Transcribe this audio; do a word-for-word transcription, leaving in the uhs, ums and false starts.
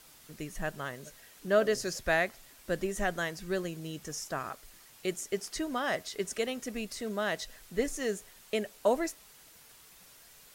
these headlines. No disrespect, but these headlines really need to stop. It's it's too much. It's getting to be too much. This is in over